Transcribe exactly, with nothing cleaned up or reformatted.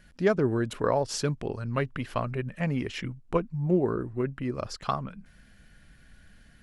The other words were all simple and might be found in any issue, but more would be less common.